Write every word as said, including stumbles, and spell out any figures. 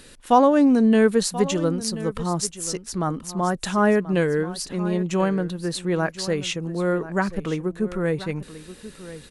Following the nervous Following vigilance the nervous of the past six months, my tired months, nerves, my tired in the enjoyment of this relaxation, were rapidly recuperating.